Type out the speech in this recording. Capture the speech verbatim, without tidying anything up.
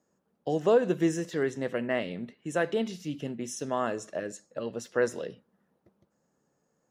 Although the visitor is never named, his identity can be surmised as Elvis Presley.